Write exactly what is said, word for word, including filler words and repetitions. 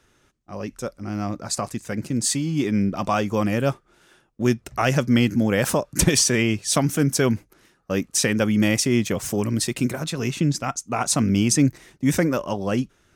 I liked it, and then I, I started thinking, see, in a bygone era, would I have made more effort to say something to him, like send a wee message or phone him and say, congratulations, that's that's amazing. Do you think that a like